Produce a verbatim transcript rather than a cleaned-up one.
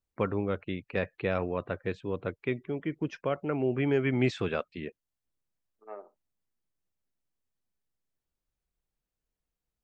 पढ़ूंगा कि क्या क्या हुआ था, कैसे हुआ था, कि, क्योंकि कुछ पार्ट ना मूवी में भी मिस हो जाती है। हाँ